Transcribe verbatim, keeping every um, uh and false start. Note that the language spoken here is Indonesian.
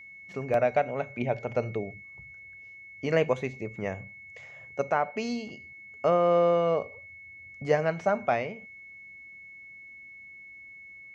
diselenggarakan oleh pihak tertentu. Nilai positifnya. Tetapi eh, jangan sampai